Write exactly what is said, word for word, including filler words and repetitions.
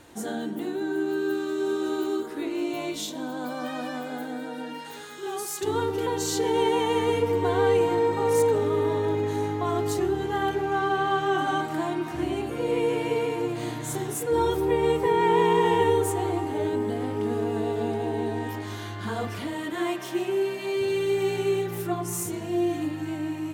It's a new creation. No storm can shake my inmost calm, while to that rock I'm clinging, since love prevails in heaven and earth. How can I keep from singing?